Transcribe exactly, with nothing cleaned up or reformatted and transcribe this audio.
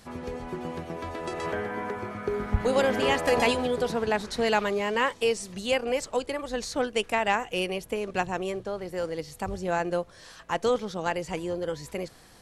Muy buenos días, treinta y un minutos sobre las ocho de la mañana, es viernes, hoy tenemos el sol de cara en este emplazamiento desde donde les estamos llevando a todos los hogares allí donde nos estén